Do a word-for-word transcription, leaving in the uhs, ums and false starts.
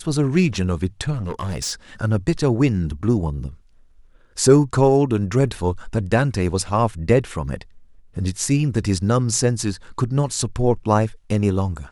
It was a region of eternal ice, and a bitter wind blew on them, so cold and dreadful that Dante was half dead from it, and it seemed that his numb senses could not support life any longer.